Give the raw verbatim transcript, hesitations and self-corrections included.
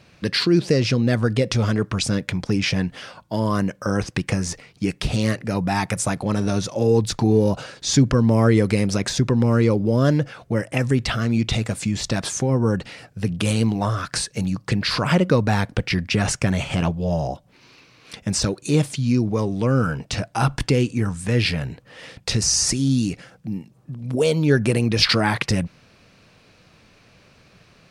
The truth is you'll never get to one hundred percent completion on Earth because you can't go back. It's like one of those old school Super Mario games like Super Mario one, where every time you take a few steps forward, the game locks and you can try to go back, but you're just going to hit a wall. And so if you will learn to update your vision, to see when you're getting distracted,